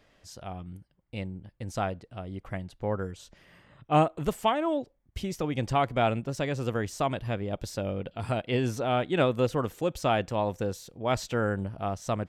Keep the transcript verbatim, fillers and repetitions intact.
um, in inside uh, Ukraine's borders. Uh, the final piece that we can talk about, and this I guess is a very summit-heavy episode, uh, is uh, you know the sort of flip side to all of this Western uh, summit